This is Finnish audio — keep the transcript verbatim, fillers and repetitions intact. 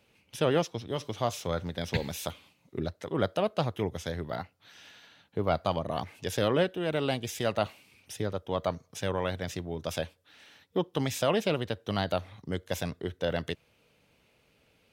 Se on joskus, joskus hassua, että miten Suomessa yllättä, yllättävät tahot julkaisee hyvää, hyvää tavaraa. Ja se on, löytyy edelleenkin sieltä, sieltä tuota Seuralehden sivuilta se juttu, missä oli selvitetty näitä Mykkäsen yhteydenpitoja.